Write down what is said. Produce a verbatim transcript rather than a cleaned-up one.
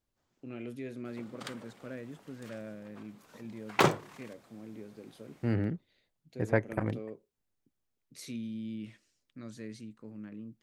uno de los dioses más importantes para ellos, pues era el, el dios, que era como el dios del sol. Uh-huh. Entonces, de Exactamente. pronto, si, no sé, si cojo una linterna